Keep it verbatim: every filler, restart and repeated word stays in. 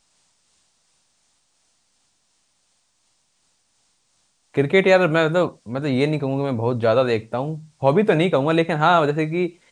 cricket यार मैं मतलब मैं तो ये नहीं कहूँगा कि मैं बहुत ज़्यादा देखता हूँ, हॉबी तो नहीं कहूँगा, लेकिन हाँ जैसे कि